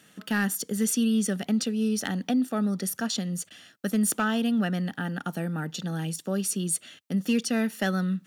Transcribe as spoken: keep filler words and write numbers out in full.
The podcast is a series of interviews and informal discussions with inspiring women and other marginalised voices in theatre, film,